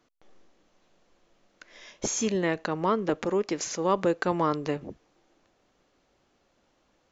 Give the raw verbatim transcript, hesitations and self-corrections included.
Сильная команда против слабой команды.